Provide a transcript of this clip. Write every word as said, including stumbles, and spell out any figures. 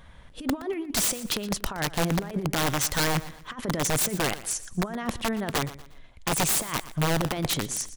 He had wandered into Saint James Park and had lighted by this time half a dozen cigarettes, one after another, as he sat on one of the benches,